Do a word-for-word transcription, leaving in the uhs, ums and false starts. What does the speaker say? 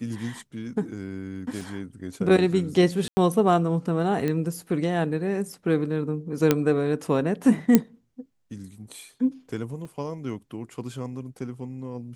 İlginç bir e, geceydi geçen Böyle bir gecemizin. geçmişim olsa ben de muhtemelen elimde süpürge yerleri süpürebilirdim. Üzerimde böyle tuvalet. İlginç. Telefonu falan da yoktu. O çalışanların telefonunu almış.